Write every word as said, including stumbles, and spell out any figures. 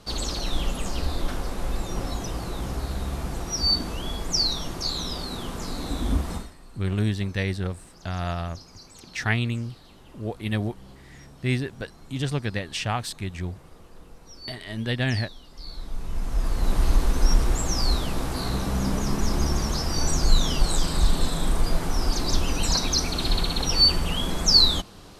We're losing days of uh, training. What you know, these. But you just look at that Shark schedule, and, and they don't have.